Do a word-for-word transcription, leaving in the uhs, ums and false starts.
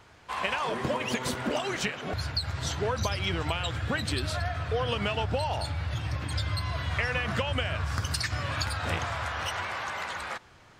And now a points explosion scored by either Miles Bridges or LaMelo Ball. Hernangomez.